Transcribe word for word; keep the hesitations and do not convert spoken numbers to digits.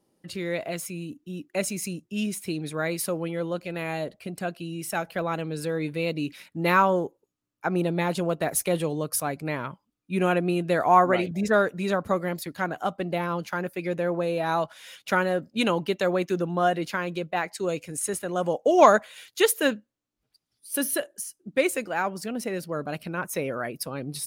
tier S E C East teams, right? So when you're looking at Kentucky, South Carolina, Missouri, Vandy, now, I mean, imagine what that schedule looks like now. You know what I mean? They're already, right. these are, these are programs who are kind of up and down, trying to figure their way out, trying to, you know, get their way through the mud and try and get back to a consistent level, or just to, so, so basically, I was going to say this word, but I cannot say it right. So I'm just